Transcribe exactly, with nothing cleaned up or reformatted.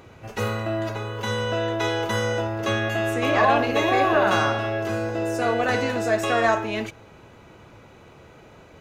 See, I don't oh, need yeah. a paper. So what I do is I start out the intro.